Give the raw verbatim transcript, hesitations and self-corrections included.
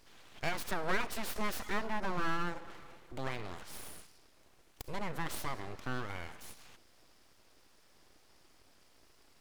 as to righteousness under the law, blameless. And then in verse seven, Paul adds,